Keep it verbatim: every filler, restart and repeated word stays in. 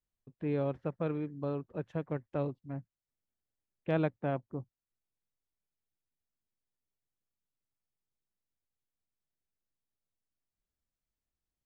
होती है और सफ़र भी बहुत अच्छा कटता है उसमें। क्या लगता है आपको?